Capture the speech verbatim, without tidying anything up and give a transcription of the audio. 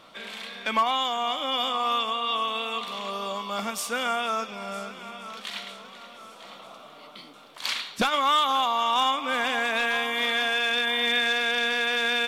امام حسن تمام